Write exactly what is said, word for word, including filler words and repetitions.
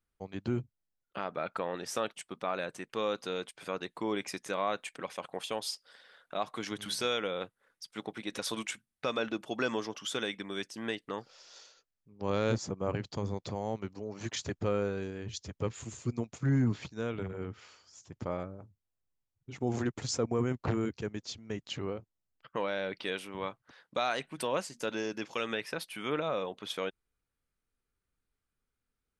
On est deux. Ah bah quand on est cinq, tu peux parler à tes potes, euh, tu peux faire des calls, et cetera. Tu peux leur faire confiance. Alors que jouer tout Hmm. seul, euh, c'est plus compliqué. T'as sans doute eu pas mal de problèmes en jouant tout seul avec des mauvais teammates, non? Ouais, ça m'arrive de temps en temps, mais bon, vu que j'étais pas, j'étais pas foufou non plus, au final, euh, pff, c'était pas. Je m'en voulais plus à moi-même que qu'à mes teammates, tu vois. Ouais, ok, je vois. Bah écoute, en vrai, si t'as des, des problèmes avec ça, si tu veux, là, on peut se faire